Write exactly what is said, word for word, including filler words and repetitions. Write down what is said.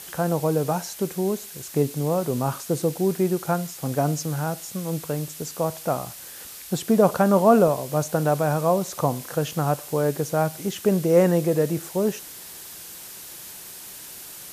keine Rolle, was du tust. Es gilt nur, du machst es so gut wie du kannst, von ganzem Herzen und bringst es Gott dar. Es spielt auch keine Rolle, was dann dabei herauskommt. Krishna hat vorher gesagt, ich bin derjenige, der die Früchte